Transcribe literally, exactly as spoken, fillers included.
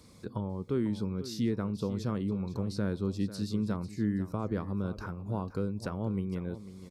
哦，对于什么企业当中，像以我们公司来说，其实执行长去发表他们的谈话跟展望明年的